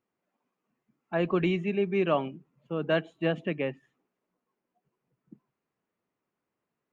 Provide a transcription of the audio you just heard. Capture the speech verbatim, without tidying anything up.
I could easily be wrong, so that's just a guess.